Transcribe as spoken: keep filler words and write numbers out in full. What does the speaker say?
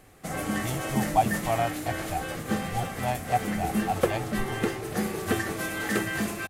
দুটো পাইপ পাড়ার একটা, বোকরায় একটা, আর ব্যাংক